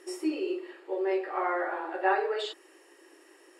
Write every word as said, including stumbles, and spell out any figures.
C will make our uh, evaluation